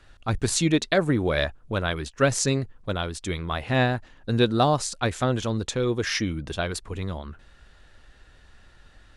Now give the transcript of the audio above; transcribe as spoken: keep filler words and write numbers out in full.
I pursued it everywhere, when I was dressing, when I was doing my hair, and at last I found it on the toe of a shoe that I was putting on.